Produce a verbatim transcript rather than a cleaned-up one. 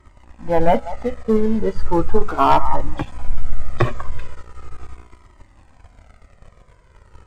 Der letzte Film des Fotografen.